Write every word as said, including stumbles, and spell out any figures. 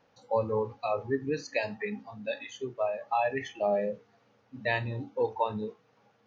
Followed a vigorous campaign on the issue by Irish lawyer Daniel O'Connell.